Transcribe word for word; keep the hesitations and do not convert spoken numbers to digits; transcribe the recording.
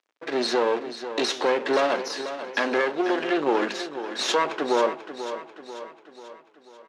Reserve is quite large and regularly holds softball